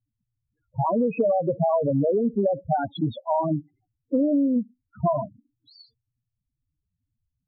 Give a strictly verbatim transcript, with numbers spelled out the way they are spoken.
Congress shall have the power to lay and collect taxes on incomes.